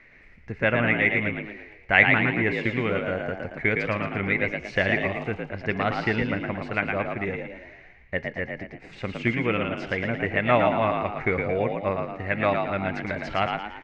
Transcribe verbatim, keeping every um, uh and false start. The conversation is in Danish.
Det fatter man ikke rigtigt, men der er ikke mange af de her cykelrytter, der, der, der kører tre hundrede kilometer særlig ofte. Altså det er meget sjældent, man kommer så langt op, fordi at, at, at, at som cykelrytter, når man træner, det handler om at, at køre hårdt, og det handler om, at man skal være træt.